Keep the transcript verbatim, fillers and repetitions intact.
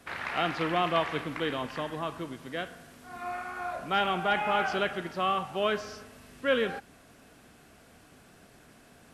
And to round off the complete ensemble, how could we forget? Man on bagpipes, electric guitar, voice, brilliant.